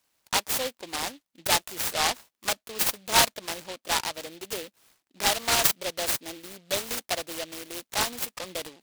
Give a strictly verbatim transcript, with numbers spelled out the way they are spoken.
ಅಕ್ಷಯ್ ಕುಮಾರ್, ಜಾಕಿ ಶ್ರಾಫ್ ಮತ್ತು ಸಿದ್ಧಾರ್ಥ್ ಮಲ್ಹೋತ್ರಾ ಅವರೊಂದಿಗೆ ಧರ್ಮಾಸ್ ಬ್ರದರ್ಸ್ನಲ್ಲಿ ಬೆಳ್ಳಿ ಪರದೆಯ ಮೇಲೆ ಕಾಣಿಸಿಕೊಂಡರು.